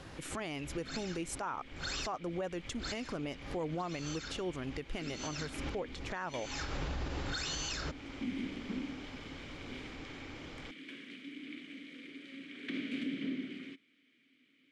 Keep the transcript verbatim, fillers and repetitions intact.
Friends with whom they stopped thought the weather too inclement for a woman with children dependent on her support to travel.